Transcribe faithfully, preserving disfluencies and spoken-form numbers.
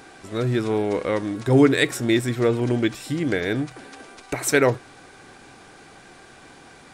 Ne, hier so ähm, Golden Axe mäßig oder so, nur mit He-Man. Das wäre doch